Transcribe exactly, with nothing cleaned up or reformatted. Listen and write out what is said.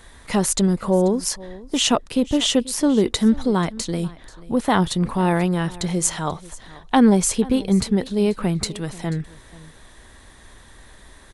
Customer calls, the shopkeeper should salute him politely, without inquiring after his health, unless he be intimately acquainted with him.